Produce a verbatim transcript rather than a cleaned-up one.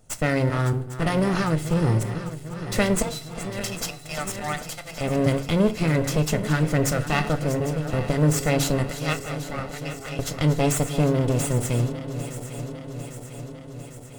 It's very long, but I know how it feels. Transition teaching feels more intimidating than any parent-teacher conference or faculty meeting or demonstration of and basic human decency.